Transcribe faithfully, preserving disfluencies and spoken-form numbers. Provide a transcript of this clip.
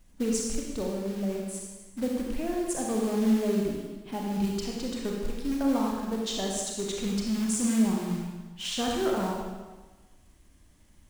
whose pictorial relates that the parents of a Roman lady, having detected her picking the lock of a chest which contained some wine, shut her up